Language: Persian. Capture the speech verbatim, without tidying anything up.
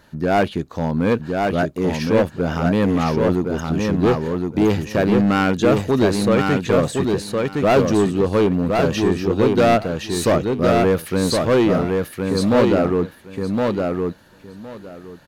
درک کامل و اشراف به همه موارد گفته شده بهترین مرجع خود سایت کراسفیت و جزوه های منتشر شده در سایت و رفرنس هایی که ما در رود